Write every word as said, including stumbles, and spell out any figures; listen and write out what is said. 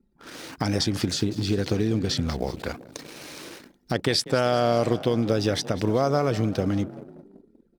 Allà sin fil giratori d'un que sin la volta. Aquesta rotonda ja està aprovada, l'Ajuntament hi